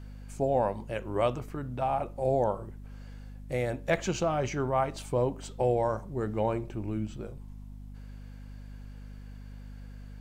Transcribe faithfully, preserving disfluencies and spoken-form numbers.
forum at rutherford dot org and exercise your rights, folks, or we're going to lose them.